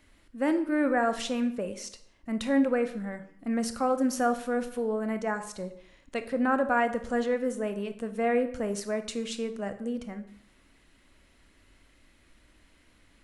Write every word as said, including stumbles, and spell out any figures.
Then grew Ralph shamefaced, and turned away from her, and miscalled himself for a fool and a dastard, that could not abide the pleasure of his lady at the very place whereto she had let lead him.